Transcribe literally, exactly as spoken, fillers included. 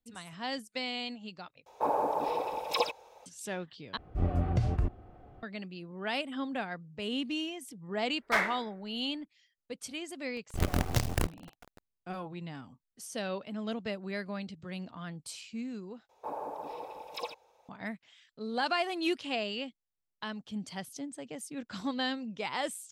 my husband. He got me. So cute. We're going to be right home to our babies, ready for Halloween. But today's a very exciting day for me. Oh, we know. So in a little bit, we are going to bring on two more Love Island U K um, contestants, I guess you would call them, guests.